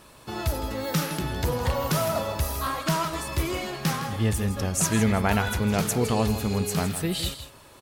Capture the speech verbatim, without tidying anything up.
Wir sind das Wildunger Weihnachtswunder zwanzig fünfundzwanzig